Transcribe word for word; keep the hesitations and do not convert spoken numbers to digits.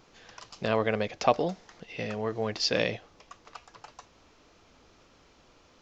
Now we're going to make a tuple, and we're going to say